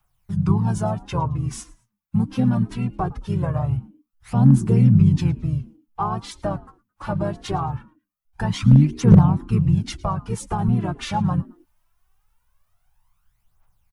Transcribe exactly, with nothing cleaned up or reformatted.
दो हज़ार चौबीस मुख्यमंत्री पद की लड़ाई, फंस गई बीजेपी। आज तक खबर चार। कश्मीर चुनाव के बीच पाकिस्तानी रक्षा मंत्री